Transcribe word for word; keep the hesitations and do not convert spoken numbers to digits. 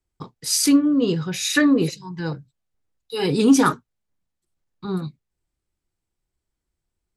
心理和生理上的对影响。嗯